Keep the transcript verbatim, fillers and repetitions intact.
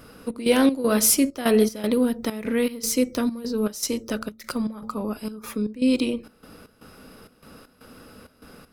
Ndugu yangu wa sita alizaliwa tarehe sita mwezi wa sita katika mwaka wa elfu mbili.